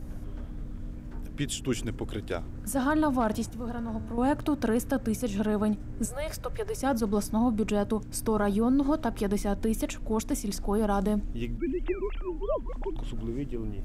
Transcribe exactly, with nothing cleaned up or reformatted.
під штучне покриття. Загальна вартість виграного проекту – триста тисяч гривень. З них сто п'ятдесят з обласного бюджету, сто районного та п'ятдесят тисяч – кошти сільської ради. Якби не ті гроші, були виділені.